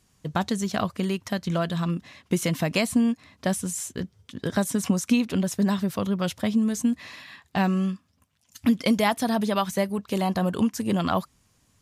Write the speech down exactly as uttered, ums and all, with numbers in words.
Debatte sich ja auch gelegt hat. Die Leute haben ein bisschen vergessen, dass es Rassismus gibt und dass wir nach wie vor drüber sprechen müssen. Und in der Zeit habe ich aber auch sehr gut gelernt, damit umzugehen und auch